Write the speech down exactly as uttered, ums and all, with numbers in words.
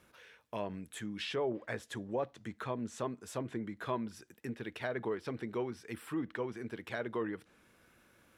um, to show as to what becomes some something becomes into the category, something goes, a fruit goes into the category of